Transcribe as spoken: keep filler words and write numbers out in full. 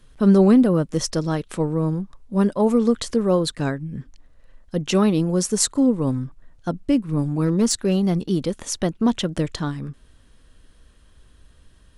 From the window of this delightful room, one overlooked the rose garden. Adjoining was the schoolroom, a big room where Miss Green and Edith spent much of their time.